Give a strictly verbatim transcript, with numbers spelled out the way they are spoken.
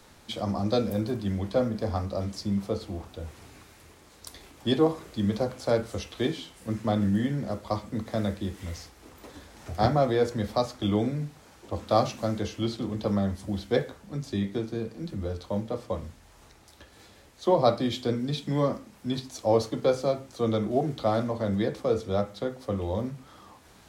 am anderen Ende die Mutter mit der Hand anziehen versuchte. Jedoch die Mittagszeit verstrich und meine Mühen erbrachten kein Ergebnis. Einmal wäre es mir fast gelungen, doch da sprang der Schlüssel unter meinem Fuß weg und segelte in den Weltraum davon. So hatte ich denn nicht nur nichts ausgebessert, sondern obendrein noch ein wertvolles Werkzeug verloren